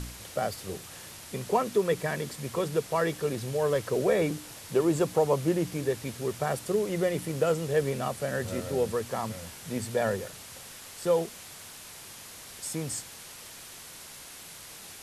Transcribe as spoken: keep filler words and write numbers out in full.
to pass through. In quantum mechanics, because the particle is more like a wave, there is a probability that it will pass through even if it doesn't have enough energy right. to overcome right. this barrier. So, since